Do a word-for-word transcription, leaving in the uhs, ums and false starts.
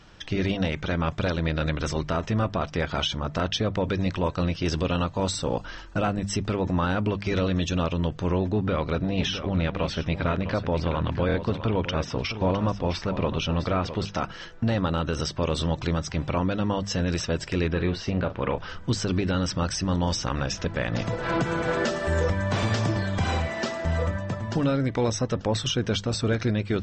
Irine i prema preliminarnim rezultatima partija Hašima Tačija pobednik lokalnih izbora na Kosovu. Radnici prvog maja blokirali međunarodnu prugu Beograd-Niš. Unija prosvetnih radnika pozvala na bojkot prvog časa u školama posle produženog raspusta. Nema nade za sporazum o klimatskim promenama, ocenili svetski lideri u Singapuru. U Srbiji danas maksimalno osamnaest stepeni. U narednih pola sata poslušajte šta su rekli neki od